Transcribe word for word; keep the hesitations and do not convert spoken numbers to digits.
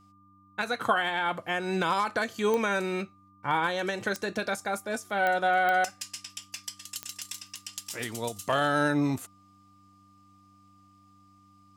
As a crab and not a human, I am interested to discuss this further. They will burn.